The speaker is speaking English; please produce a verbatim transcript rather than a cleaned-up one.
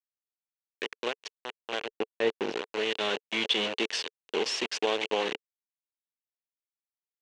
Of Leonard Eugene Dixon, or six large volumes.